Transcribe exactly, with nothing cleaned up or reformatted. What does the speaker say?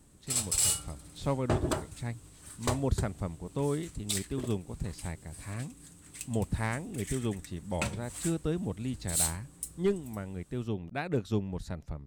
trên một sản phẩm so với đối thủ cạnh tranh. Mà một sản phẩm của tôi ý, thì người tiêu dùng có thể xài cả tháng. Một tháng người tiêu dùng chỉ bỏ ra chưa tới một ly trà đá, nhưng mà người tiêu dùng đã được dùng một sản phẩm